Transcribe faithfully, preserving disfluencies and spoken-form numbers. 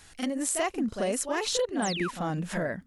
And in the second place, why shouldn't I be fond of her?